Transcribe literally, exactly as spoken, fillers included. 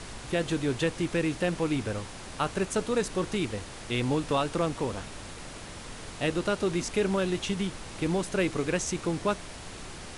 viaggio di oggetti per il tempo libero, attrezzature sportive e molto altro ancora. È dotato di schermo L C D che mostra i progressi con quattro